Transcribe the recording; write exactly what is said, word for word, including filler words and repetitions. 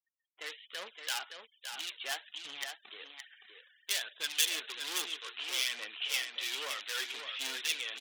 There's still stuff you just can't do. Yes, and many of the rules for can and can't do are very confusing and